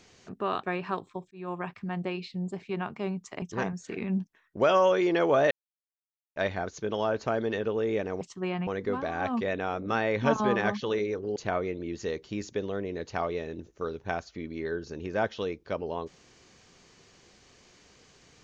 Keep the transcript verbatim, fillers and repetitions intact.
but very helpful for your recommendations if you're not going to anytime yeah. soon. Well, you know what? I have spent a lot of time in Italy, and I Italy want to go wow. back. And uh, my husband oh. actually loves Italian music. He's been learning Italian for the past few years, and he's actually come along